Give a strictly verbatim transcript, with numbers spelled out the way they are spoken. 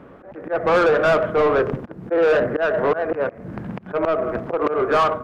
Get up early enough so that Pierre and Jack Valenti and some of them can put a little Johnson